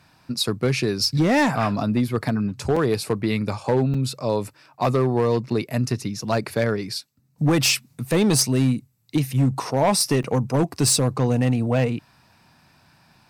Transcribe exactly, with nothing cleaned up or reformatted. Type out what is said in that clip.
or bushes. Yeah. Um, and these were kind of notorious for being the homes of otherworldly entities like fairies. Which, famously, if you crossed it or broke the circle in any way,